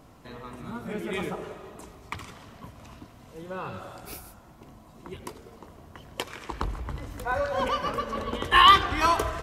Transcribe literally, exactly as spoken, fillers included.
入れる。いきます。いや。あー、いいよ。